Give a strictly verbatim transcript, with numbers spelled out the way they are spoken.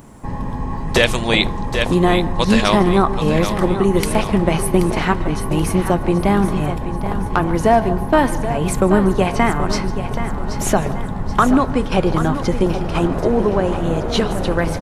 Definitely, definitely. You know, what the you hell? turning up what here is probably the second best thing to happen to me since I've been down here. I'm reserving first place for when we get out. So, I'm not big-headed enough to think you came all the way here just to rescue